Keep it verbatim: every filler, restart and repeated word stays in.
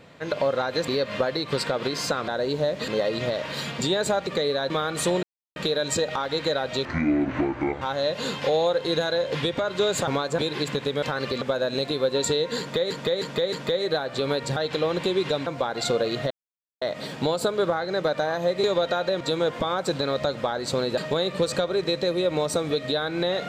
और राजस्थान ये बड़ी खुशखबरी सामने आ रही है आई है जी हाँ साथ कई राज्य मानसून केरल से आगे के राज्य है और इधर विपर जो समाचार स्थिति में स्थान के लिए बदलने की वजह से कई कई कई कई राज्यों में साइक्लोन की भी गंभीर बारिश हो रही है। मौसम विभाग ने बताया है कि वो बता दें राज्यों में पाँच दिनों तक बारिश होने जा वहीं खुशखबरी देते हुए मौसम विज्ञान ने